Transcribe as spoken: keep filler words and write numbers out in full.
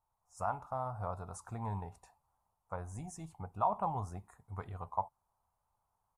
Sandra hörte das Klingeln nicht, weil sie sich mit lauter Musik über ihre Kopfhörer